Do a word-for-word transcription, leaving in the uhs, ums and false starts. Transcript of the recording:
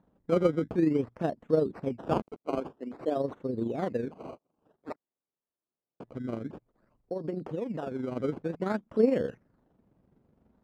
Go through this cutthroat take sacrificed themselves for the others, come on, or been killed by the others is not clear.